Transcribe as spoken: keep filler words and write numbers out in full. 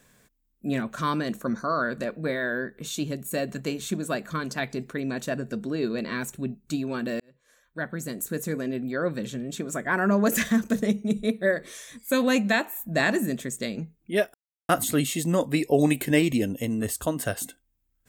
you know, comment from her that where she had said that they she was like contacted pretty much out of the blue and asked, would do you want to represent Switzerland in Eurovision? And she was like, I don't know what's happening here. So like that's that is interesting. Yeah, actually she's not the only Canadian in this contest.